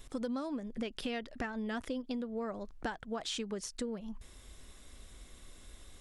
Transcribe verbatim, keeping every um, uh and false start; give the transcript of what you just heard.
For the moment, they cared about nothing in the world but what she was doing.